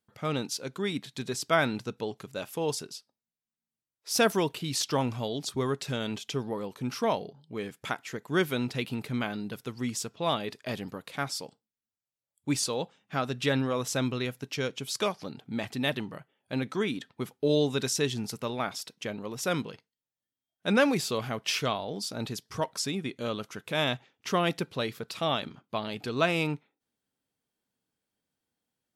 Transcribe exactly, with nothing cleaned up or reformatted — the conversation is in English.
opponents agreed to disband the bulk of their forces. Several key strongholds were returned to royal control, with Patrick Riven taking command of the resupplied Edinburgh Castle. We saw how the General Assembly of the Church of Scotland met in Edinburgh and agreed with all the decisions of the last General Assembly. And then we saw how Charles and his proxy, the Earl of Traquair, tried to play for time by delaying